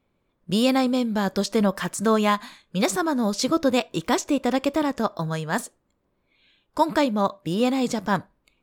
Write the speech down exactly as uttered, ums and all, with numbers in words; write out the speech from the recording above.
ビーエヌアイ メンバーとしての活動や皆様のお仕事で活かしていただけたらと思います。今回も ビーエヌアイ ジャパン